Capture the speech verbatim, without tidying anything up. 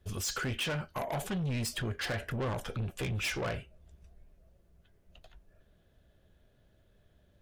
This creature are often used to attract wealth in Feng Shui.